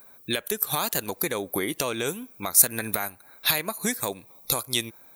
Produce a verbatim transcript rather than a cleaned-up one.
lập tức hóa thành một cái đầu quỷ to lớn, mặt xanh nanh vàng, hai mắt huyết hồng, thoạt nhìn